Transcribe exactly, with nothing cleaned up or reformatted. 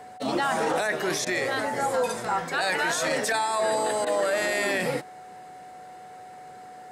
Eccoci, eccoci, ciao!